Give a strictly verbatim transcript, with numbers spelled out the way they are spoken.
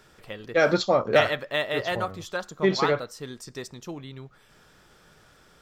kalde det. Ja, det tror jeg. Ja, er, er, er, er nok de største konkurrenter til, til Destiny to lige nu.